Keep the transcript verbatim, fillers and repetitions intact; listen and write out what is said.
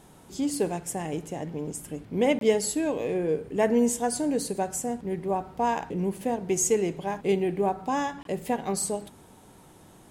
qui ce vaccin a été administré. Mais bien sûr, euh, l'administration de ce vaccin ne doit pas nous faire baisser les bras et ne doit pas faire en sorte